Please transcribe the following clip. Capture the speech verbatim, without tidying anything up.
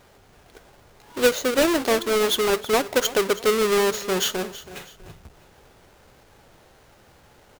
Я все время должна нажимать кнопку, чтобы ты меня услышал.